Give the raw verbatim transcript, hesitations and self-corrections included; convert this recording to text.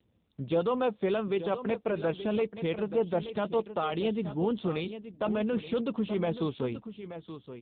ਜਦੋਂ ਮੈਂ ਫਿਲਮ ਵਿੱਚ ਆਪਣੇ ਪ੍ਰਦਰਸ਼ਨ ਲਈ ਥੀਏਟਰ ਦੇ ਦਰਸ਼ਕਾਂ ਤੋਂ ਤਾੜੀਆਂ ਦੀ ਗੂੰਜ ਸੁਣੀ ਤਾਂ ਮੈਨੂੰ ਸ਼ੁੱਧ ਖੁਸ਼ੀ ਮਹਿਸੂਸ ਹੋਈ।